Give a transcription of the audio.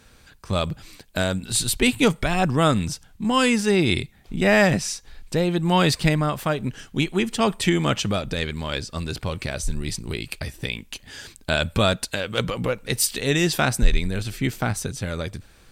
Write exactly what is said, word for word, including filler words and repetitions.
club. Um, so speaking of bad runs, Moisey, yes, David Moyes came out fighting. We, we've talked too much about David Moyes on this podcast in recent week, I think. Uh, but, uh, but but it's it is fascinating. There's a few facets here I'd like to